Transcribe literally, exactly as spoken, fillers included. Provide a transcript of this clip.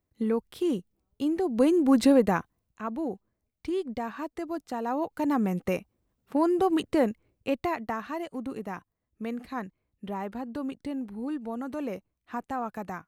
ᱞᱚᱠᱽᱠᱷᱤ, ᱤᱧ ᱫᱚ ᱵᱟᱹᱧ ᱵᱩᱡᱷᱟᱹᱣ ᱮᱫᱟ ᱟᱵᱩ ᱴᱷᱤᱠ ᱰᱟᱦᱟᱨ ᱛᱮᱵᱚ ᱪᱟᱞᱟᱣᱚᱜ ᱠᱟᱱᱟ ᱢᱮᱱᱛᱮ ᱾ ᱯᱷᱳᱱ ᱫᱚ ᱢᱤᱫᱴᱟᱝ ᱮᱴᱟᱜ ᱰᱟᱦᱟᱨᱮ ᱩᱫᱩᱜ ᱮᱫᱟ, ᱢᱮᱱᱠᱷᱟᱱ ᱰᱨᱟᱭᱵᱷᱟᱨ ᱫᱚ ᱢᱤᱫᱴᱟᱝ ᱵᱷᱩᱞ ᱵᱚᱱᱚᱫᱚᱞᱮ ᱦᱟᱛᱟᱣ ᱟᱠᱟᱫᱟ ᱾